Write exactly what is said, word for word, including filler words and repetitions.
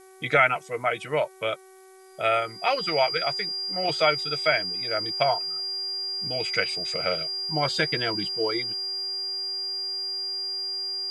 you're going up for a major rock. But um, I was all right with it. I think more so for the family, you know, my partner, more stressful for her. My second eldest boy, he was